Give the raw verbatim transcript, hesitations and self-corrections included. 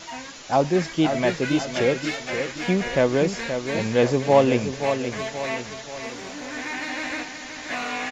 Aldersgate Methodist Church, Kew Terrace and Reservoir Link.